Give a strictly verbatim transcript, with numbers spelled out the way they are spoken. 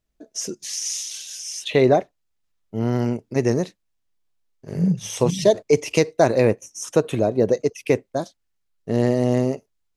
s- s- şeyler, hmm, ne denir? Ee, sosyal etiketler, evet, statüler ya da etiketler, ee,